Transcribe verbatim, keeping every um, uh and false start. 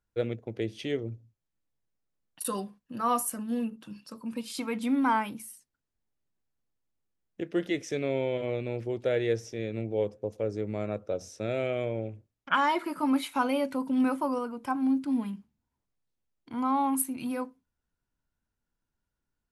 Ela é muito competitiva? Sou. Nossa, muito. Sou competitiva demais. E por que que você não, não voltaria assim, não volta pra fazer uma natação? Ai, porque como eu te falei, eu tô com o meu fôlego tá muito ruim. Nossa, e eu